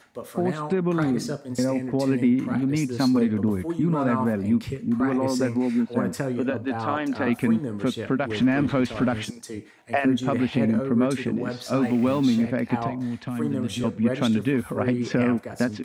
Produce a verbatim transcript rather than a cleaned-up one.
But for postable, now, practice up in you know, quality, you need somebody to do it. You, you know that well. You, you do a lot of that work yourself. But the, the time taken for production and post-production and publishing and promotion is overwhelming. In fact, it could take more time than the job you're trying to do, right? So that's